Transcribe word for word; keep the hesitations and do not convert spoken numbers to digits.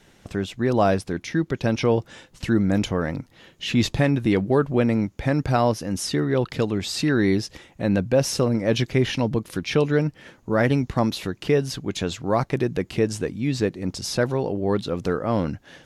authors realize their true potential through mentoring. She's penned the award-winning Pen Pals and Serial Killers series and the best-selling educational book for children, Writing Prompts for Kids, which has rocketed the kids that use it into several awards of their own.